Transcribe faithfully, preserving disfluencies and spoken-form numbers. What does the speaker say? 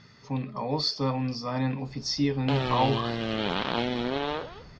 Von Auster und seinen Offizieren auch.